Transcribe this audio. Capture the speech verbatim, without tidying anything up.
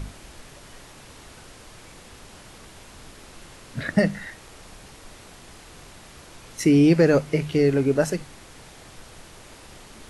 Sí, pero es que lo que pasa es